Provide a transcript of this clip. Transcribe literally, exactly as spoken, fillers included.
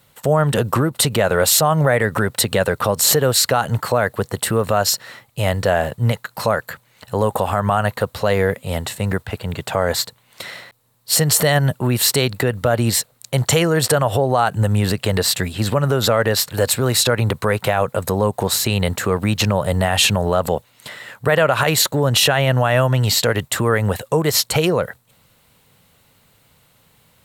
formed a group together, a songwriter group together called Sido, Scott, and Clark, with the two of us and uh, Nick Clark, a local harmonica player and finger-picking guitarist. Since then, we've stayed good buddies, and Taylor's done a whole lot in the music industry. He's one of those artists that's really starting to break out of the local scene into a regional and national level. Right out of high school in Cheyenne, Wyoming, he started touring with Otis Taylor.